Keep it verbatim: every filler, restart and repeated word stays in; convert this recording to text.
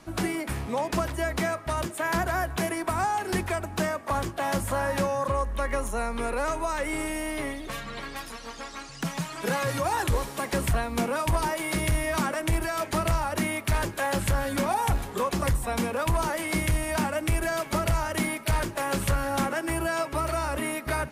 नौ बजे के पास तेरी बाहर निकलते पट्टे से रोहतक से मेरे भाई रे यो रोहतक से मेरे भाई अड़नी रे फरारी काटे से यो रोहतक से मेरे भाई अड़नी रे फरारी काटे से अड़नी रे फरारी काटे